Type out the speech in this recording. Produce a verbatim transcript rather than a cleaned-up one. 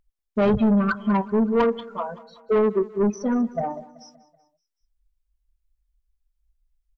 They do not have reward cards or weekly sale bags.